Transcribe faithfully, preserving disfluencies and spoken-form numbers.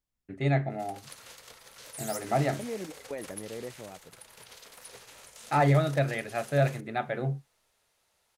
Argentina como en la primaria. A mi vuelta, mi regreso a Perú. Ah, ya cuando te regresaste de Argentina a Perú.